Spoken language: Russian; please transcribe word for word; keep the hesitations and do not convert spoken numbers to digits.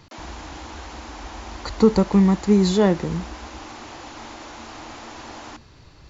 кто такой матвей жабин